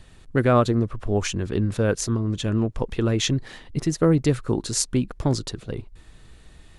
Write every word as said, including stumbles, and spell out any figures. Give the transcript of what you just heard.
Regarding the proportion of inverts among the general population, it is very difficult to speak positively.